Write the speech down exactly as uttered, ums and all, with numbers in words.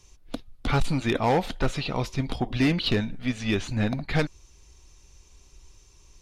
Passen Sie auf, dass sich aus dem Problemchen, wie Sie es nennen, kein